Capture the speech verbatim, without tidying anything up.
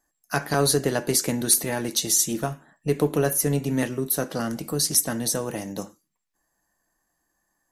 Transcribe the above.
A causa della pesca industriale eccessiva, le popolazioni di merluzzo atlantico si stanno esaurendo.